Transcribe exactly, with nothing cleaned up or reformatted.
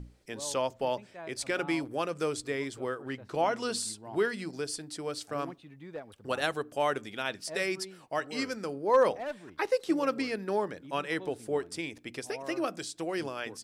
in well, softball. It's going to be one of those days where regardless where you listen to us from, whatever part of the United States Every or word. even the world, Every I think you want to be in Norman on Aprel fourteenth because think, think about the storylines